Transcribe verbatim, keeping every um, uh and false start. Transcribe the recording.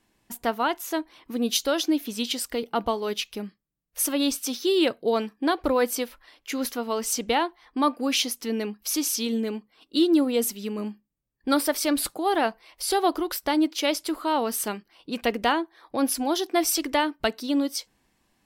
оставаться в ничтожной физической оболочке. В своей стихии он, напротив, чувствовал себя могущественным, всесильным и неуязвимым. Но совсем скоро все вокруг станет частью хаоса, и тогда он сможет навсегда покинуть